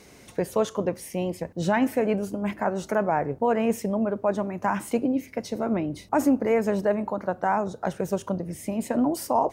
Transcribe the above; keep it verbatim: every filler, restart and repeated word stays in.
pessoas com deficiência já inseridas no mercado de trabalho. Porém, esse número pode aumentar significativamente. As empresas devem contratar as pessoas com deficiência não só